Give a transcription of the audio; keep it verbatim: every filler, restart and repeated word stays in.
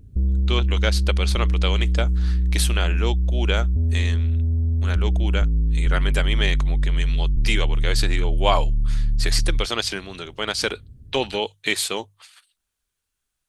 todo lo que hace esta persona protagonista, que es una locura, eh, una locura, y realmente a mí me como que me motiva, porque a veces digo, wow, si existen personas en el mundo que pueden hacer todo eso,